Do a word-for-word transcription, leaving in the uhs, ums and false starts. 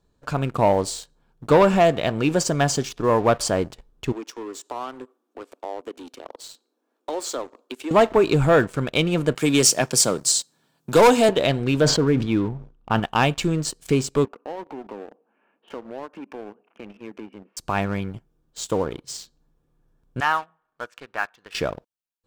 Incoming calls, go ahead and leave us a message through our website, to which we'll respond with all the details. Also, if you like what you heard from any of the previous episodes, go ahead and leave us a review on iTunes, Facebook, or Google so more people can hear these inspiring stories. Now, let's get back to the show.